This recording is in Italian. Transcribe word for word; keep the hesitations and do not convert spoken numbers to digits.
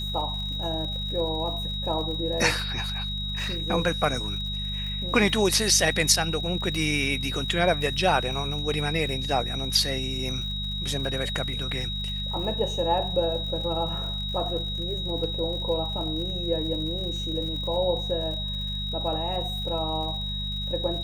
sta, è proprio azzeccato, direi. Sì, È un sì. bel paragone. Quindi Mhm. tu se- stai pensando comunque di, di continuare a viaggiare, no? Non vuoi rimanere in Italia, non sei... Mi sembra di aver capito che... A me piacerebbe per eh, patriottismo, perché comunque ho la famiglia, gli amici, le mie cose, la palestra, frequento